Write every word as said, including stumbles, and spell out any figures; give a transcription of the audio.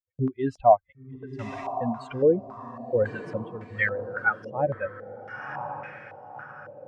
who is talking? Is it somebody in the story, or is it some sort of narrator outside of it?